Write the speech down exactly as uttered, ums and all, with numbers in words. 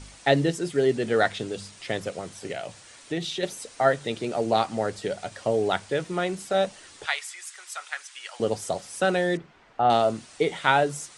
And this is really the direction this transit wants to go. This shifts our thinking a lot more to a collective mindset. Pisces can sometimes be a little self-centered. Um, it has